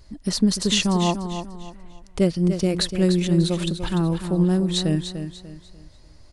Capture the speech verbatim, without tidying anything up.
As Mister Sharp deadened the explosions of the powerful motor.